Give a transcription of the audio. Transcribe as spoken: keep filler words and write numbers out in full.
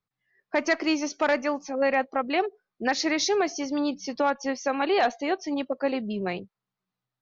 Хотя кризис породил целый ряд проблем, наша решимость изменить ситуацию в Сомали остается непоколебимой.